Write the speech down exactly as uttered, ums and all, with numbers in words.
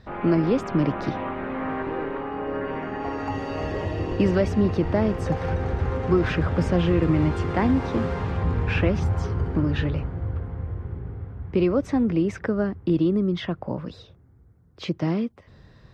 но есть моряки. Из восьми китайцев, бывших пассажирами на «Титанике», шесть выжили. Перевод с английского Ирины Меньшаковой. Читает